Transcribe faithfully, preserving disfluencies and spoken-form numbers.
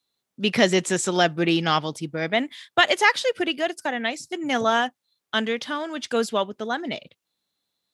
because it's a celebrity novelty bourbon, but it's actually pretty good. It's got a nice vanilla undertone, which goes well with the lemonade.